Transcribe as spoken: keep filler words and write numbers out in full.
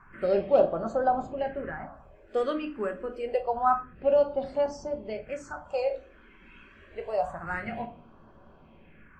todo el cuerpo, no solo la musculatura, ¿eh? Todo mi cuerpo tiende como a protegerse de eso que le puede hacer daño.